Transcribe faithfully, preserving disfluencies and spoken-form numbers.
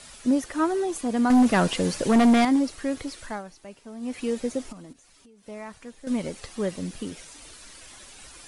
It is commonly said among the gauchos that when a man has proved his prowess by killing a few of his opponents, he is thereafter permitted to live in peace.